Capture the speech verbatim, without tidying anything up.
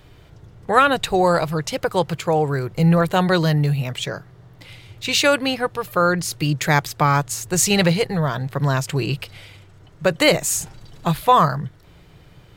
We're on a tour of her typical patrol route in Northumberland, New Hampshire. She showed me her preferred speed trap spots, the scene of a hit and run from last week. But this, a farm,